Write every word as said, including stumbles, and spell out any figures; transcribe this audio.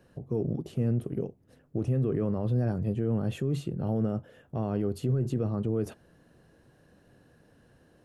个五天左右，五天左右，然后剩下两天就用来休息。然后呢，啊、呃有机会基本上就会